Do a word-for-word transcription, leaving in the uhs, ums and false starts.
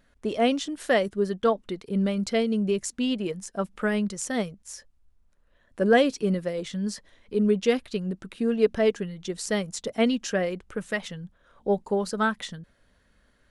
The ancient faith was adopted in maintaining the expedience of praying to saints. The late innovations in rejecting the peculiar patronage of saints to any trade, profession, or course of action.